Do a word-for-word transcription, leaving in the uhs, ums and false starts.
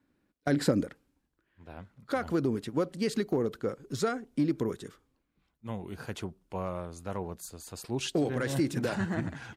Александр, да, как да. вы думаете, вот если коротко, за или против? Ну, и хочу поздороваться со слушателями. О, простите, да.